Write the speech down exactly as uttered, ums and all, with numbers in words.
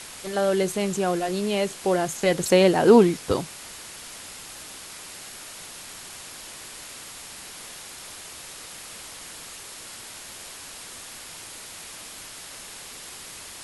en la adolescencia o la niñez por hacerse el adulto.